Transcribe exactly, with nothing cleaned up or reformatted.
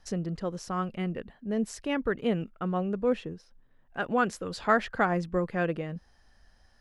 listened until the song ended, and then scampered in among the bushes. At once those harsh cries broke out again.